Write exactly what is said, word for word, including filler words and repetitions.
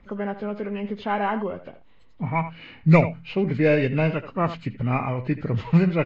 jakoby na tyhle domněnky třeba reagujete? Aha, no, jsou dvě, jedna je taková vtipná, ale ty promluvím za